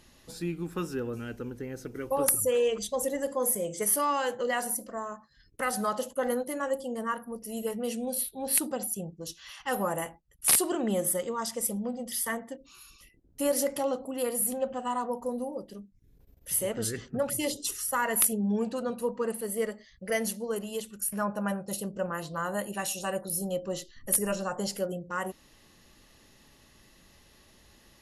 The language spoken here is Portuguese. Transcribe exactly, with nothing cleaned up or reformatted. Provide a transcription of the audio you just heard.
consigo fazê-la, não é? Também tenho essa preocupação. Consegues, com certeza consegues. É só olhares assim para, para as notas, porque olha, não tem nada que enganar, como eu te digo, é mesmo mu- mu- super simples. Agora, de sobremesa, eu acho que é sempre muito interessante teres aquela colherzinha para dar à boca um do outro. Ok. Percebes? Não precisas te esforçar assim muito, não te vou pôr a fazer grandes bolarias, porque senão também não tens tempo para mais nada e vais sujar a cozinha e depois a seguir ao jantar tens que a limpar.